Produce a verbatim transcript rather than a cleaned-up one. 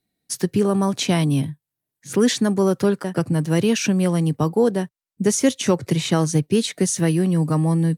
Наступило молчание. Слышно было только, как на дворе шумела непогода, да сверчок трещал за печкой свою неугомонную